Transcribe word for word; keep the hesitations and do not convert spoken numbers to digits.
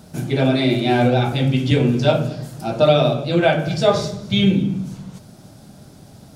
किनभने यहाँहरू आफै विज्ञ हुनुहुन्छ तर एउटा टिचर्स टिम